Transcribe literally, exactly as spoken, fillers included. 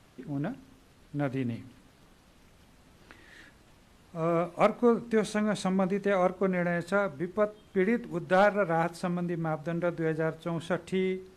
हुन नदिने। अर्को त्योसँग सम्बन्धित अर्को निर्णय छ विपद पीडित उद्धार र राहत सम्बन्धी मापदण्ड दुई हजार चौसठी